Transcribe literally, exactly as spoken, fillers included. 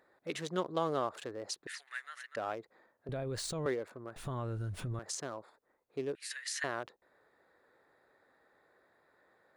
It was not long after this before my mother died, and I was sorrier for my father than for myself. He looked so sad.